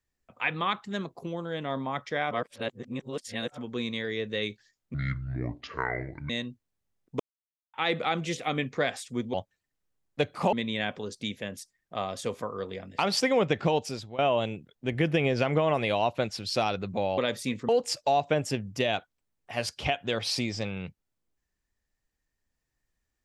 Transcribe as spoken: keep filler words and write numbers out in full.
I mocked them a corner in our mock draft. That's probably an area they need more talent in. But I, I'm just I'm impressed with the Colts Minneapolis defense uh, so far early on this. I'm sticking with the Colts as well, and the good thing is I'm going on the offensive side of the ball. What I've seen from Colts offensive depth has kept their season